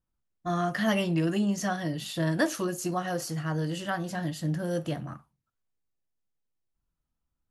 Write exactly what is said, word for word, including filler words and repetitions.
啊，看来给你留的印象很深。那除了极光，还有其他的就是让你印象很深刻的点吗？